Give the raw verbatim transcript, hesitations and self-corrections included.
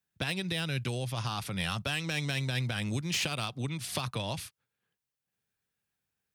banging down her door for half an hour, bang, bang, bang, bang, bang, wouldn't shut up, wouldn't fuck off.